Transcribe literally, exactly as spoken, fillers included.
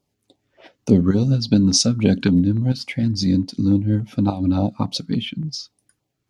The rill has been the subject of numerous transient lunar phenomena observations.